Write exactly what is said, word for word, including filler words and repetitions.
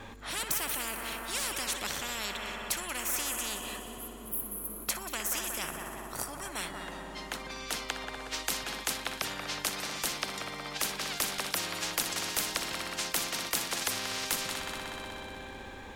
همسفر یادش بخیر، تو رسیدی تو وزیدم خوب من.